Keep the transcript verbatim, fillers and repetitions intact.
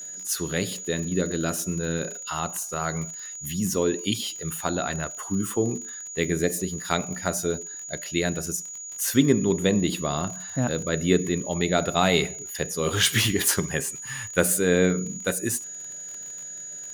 zu Recht der niedergelassene Arzt sagen, wie soll ich im Falle einer Prüfung der gesetzlichen Krankenkasse erklären, dass es zwingend notwendig war, ja. äh, bei dir den Omega drei Fettsäurespiegel zu messen. Das, äh, das ist